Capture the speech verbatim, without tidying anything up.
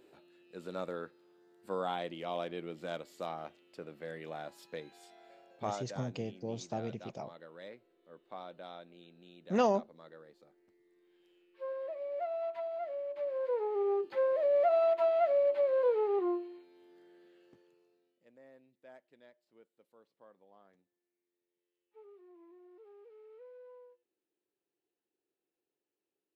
is another variety. All I did was add a saw to the very last space. Así es como que todo está verificado. No. And then that connects with the first part of the line.